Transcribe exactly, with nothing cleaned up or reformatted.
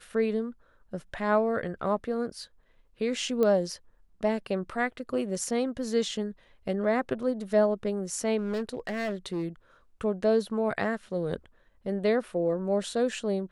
freedom, of power and opulence. Here she was, back in practically the same position and rapidly developing the same mental attitude toward those more affluent, and therefore more socially